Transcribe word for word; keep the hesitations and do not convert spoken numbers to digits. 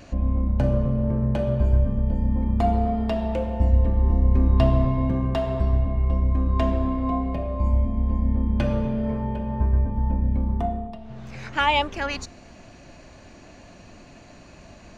Hi, I'm Kelly.